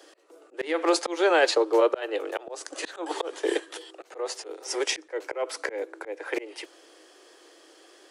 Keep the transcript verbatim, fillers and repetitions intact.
Да я просто уже начал голодание, у меня мозг не работает. Просто звучит как рабская какая-то хрень, типа.